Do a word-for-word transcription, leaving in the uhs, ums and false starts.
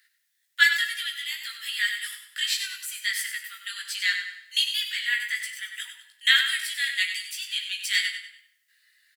పంతొమ్మిది వందల తొంభై ఆరులో కృష్ణవంశీ దర్శకత్వంలో వచ్చిన నిన్నే పెళ్లాడతా చిత్రంలో నాగార్జున నటించి నిర్మించారు.